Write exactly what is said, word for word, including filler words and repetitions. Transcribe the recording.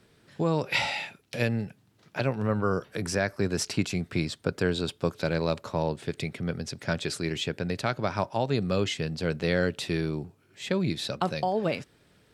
Well, and I don't remember exactly this teaching piece, but there's this book that I love called fifteen Commitments of Conscious Leadership, and they talk about how all the emotions are there to show you something. Of always.